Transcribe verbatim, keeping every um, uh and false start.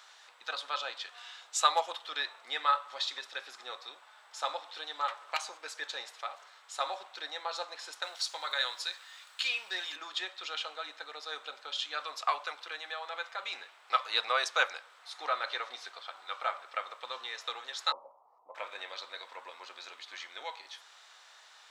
I teraz uważajcie, samochód, który nie ma właściwie strefy zgniotu, samochód, który nie ma pasów bezpieczeństwa, samochód, który nie ma żadnych systemów wspomagających. Kim byli ludzie, którzy osiągali tego rodzaju prędkości, jadąc autem, które nie miało nawet kabiny? No, jedno jest pewne. Skóra na kierownicy, kochani. Naprawdę. Prawdopodobnie jest to również standard. Naprawdę nie ma żadnego problemu, żeby zrobić tu zimny łokieć.